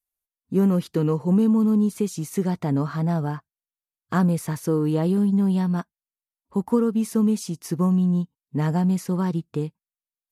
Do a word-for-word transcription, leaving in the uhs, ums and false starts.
世の人の褒め物にせし姿の花は、雨誘う弥生の山、ほころび染めしつぼみに眺めそわりて、